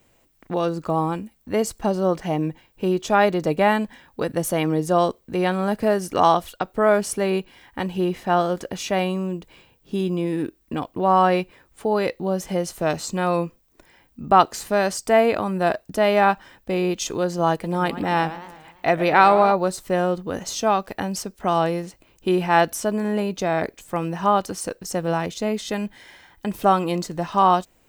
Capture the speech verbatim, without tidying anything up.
was gone. This puzzled him. He tried it again, with the same result. The onlookers laughed uproariously, and he felt ashamed, he knew not why, for it was his first snow. Buck's first day on the Daya beach was like a nightmare. Every hour was filled with shock and surprise. He had suddenly jerked from the heart of civilization and flung into the heart